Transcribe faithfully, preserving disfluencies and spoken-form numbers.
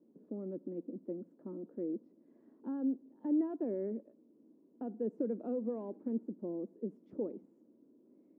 form of making things concrete. Um, another of the sort of overall principles is choice.